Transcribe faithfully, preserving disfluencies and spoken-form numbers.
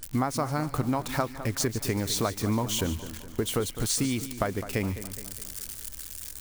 Mazarin could not help exhibiting a slight emotion, which was perceived by the king.